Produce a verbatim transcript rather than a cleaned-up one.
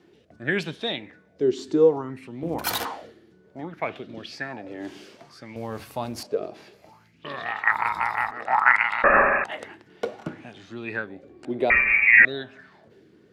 And here's the thing, there's still room for more. I mean, we could probably put more sand in here, some more fun stuff. That's really heavy. We got